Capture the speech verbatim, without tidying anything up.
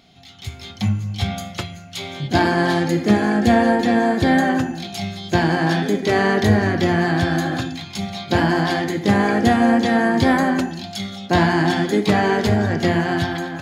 Ba da da da da da, ba da da da da, ba da da da da da, ba da da da da.